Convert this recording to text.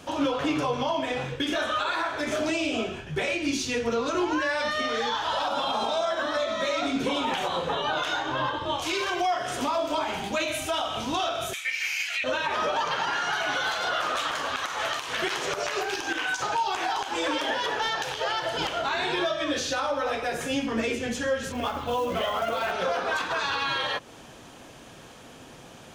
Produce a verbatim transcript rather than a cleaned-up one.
no Pico moment because I have to clean baby shit with a little napkin of a hard-red baby penis. Even worse, my wife wakes up, looks, laughs. Come on, help me here. I ended up in the shower like that scene from Ace Ventura, just with my clothes on.